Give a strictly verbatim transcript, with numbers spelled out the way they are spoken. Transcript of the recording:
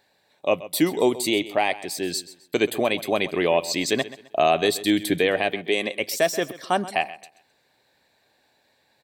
of two O T A practices for the twenty twenty-three offseason. Uh, this due to there having been excessive contact